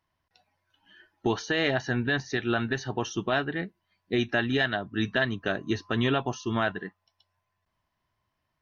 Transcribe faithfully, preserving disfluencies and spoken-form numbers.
Posee ascendencia irlandesa por su padre e italiana, británica y española por su madre.